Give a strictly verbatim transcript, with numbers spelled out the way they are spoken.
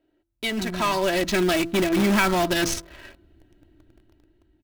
into college, and like, you know, you have all this